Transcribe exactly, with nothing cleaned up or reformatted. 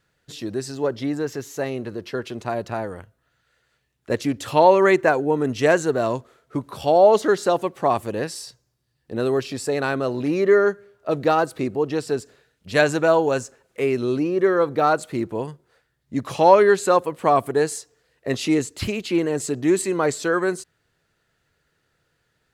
This is what Jesus is saying to the church in Thyatira. That you tolerate that woman Jezebel, who calls herself a prophetess. In other words, she's saying, I'm a leader of God's people, just as Jezebel was a leader of God's people. You call yourself a prophetess, and she is teaching and seducing my servants